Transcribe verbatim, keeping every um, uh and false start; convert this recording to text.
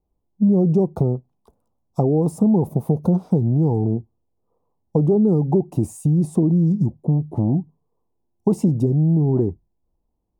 Ní ọjọ́ kan, àwọ̀ sánmọ̀ funfun kan hàn ní ọ̀run. Ọjọ́ náà gòkè sí sórí ìkùùkuu, ó sì jẹ́ nínú rẹ̀.